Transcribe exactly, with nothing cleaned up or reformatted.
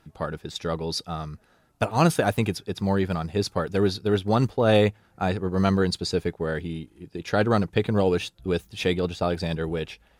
part of his struggles. Um, but honestly, I think it's it's more even on his part. There was there was one play I remember in specific where he they tried to run a pick and roll with, with Shai Gilgeous-Alexander, which